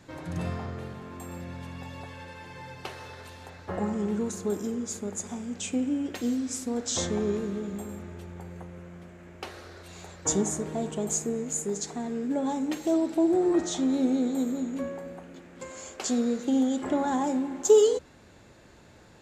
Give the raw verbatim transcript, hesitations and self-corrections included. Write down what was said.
光如所依所采取一所持，青丝百转，丝丝缠乱又不知，只一段记